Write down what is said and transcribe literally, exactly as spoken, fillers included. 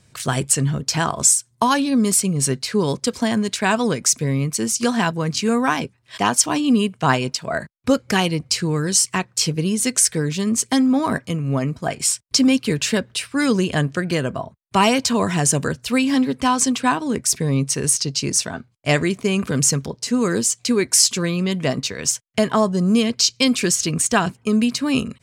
flights and hotels. All you're missing is a tool to plan the travel experiences you'll have once you arrive. That's why you need Viator. Book guided tours, activities, excursions, and more in one place to make your trip truly unforgettable. Viator has over three hundred thousand travel experiences to choose from. Everything from simple tours to extreme adventures and all the niche, interesting stuff in between.